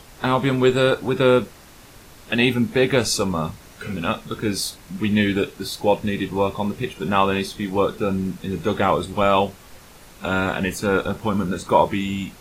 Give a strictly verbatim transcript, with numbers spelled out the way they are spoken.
Albion with a with a an even bigger summer coming up, because we knew that the squad needed work on the pitch, but now there needs to be work done in the dugout as well, uh, and it's an appointment that's got to be